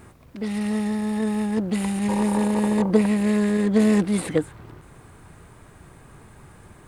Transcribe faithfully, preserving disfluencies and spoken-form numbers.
Bzzz, bzzz, bzzz, bzzz kız.